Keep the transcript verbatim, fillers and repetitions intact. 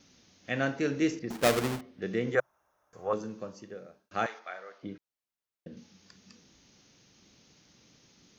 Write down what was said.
And until this discovery, the danger wasn't considered a high priority.